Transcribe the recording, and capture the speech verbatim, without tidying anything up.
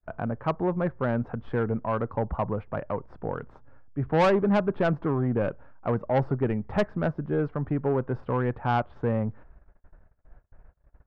and a couple of my friends had shared an article published by Outsports. Before I even had the chance to read it, I was also getting text messages from people with this story attached saying,